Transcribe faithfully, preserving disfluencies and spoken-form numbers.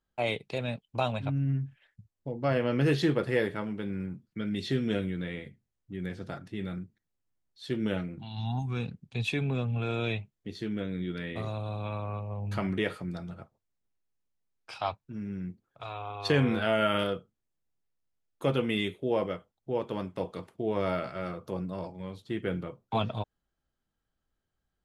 ไอ้ได้ไหมบ้างไหมครับอืมผมไปมันไม่ใช่ชื่อประเทศครับมันเป็นมันมีชื่อเมืองอยู่ในอยู่ในสถานที่นั้นชื่อเมืองอ๋อเป็นเป็นชื่อเมืองเลยมีชื่อเมืองอยู่ในเอ่อคำเรียกคำนั้นนะครับครับอืมเอ่เช่นอเอ่อก็จะมีขั้วแบบขั้วตะวันตกกับขั้วเอ่อตะวันออกเนอะที่เป็นแบบตะวันออก